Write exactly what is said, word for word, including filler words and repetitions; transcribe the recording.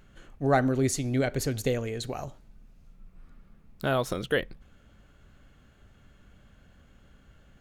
where I'm releasing new episodes daily as well. That all sounds great.